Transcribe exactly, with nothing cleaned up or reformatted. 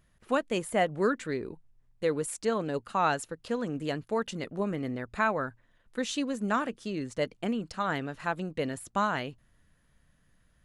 If what they said were true, there was still no cause for killing the unfortunate woman in their power, for she was not accused at any time of having been a spy.